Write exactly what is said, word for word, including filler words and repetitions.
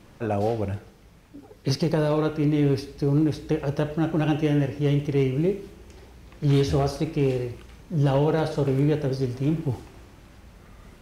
la obra? Es que cada obra tiene este, un, este, una, una cantidad de energía increíble y eso hace que la obra sobrevive a través del tiempo.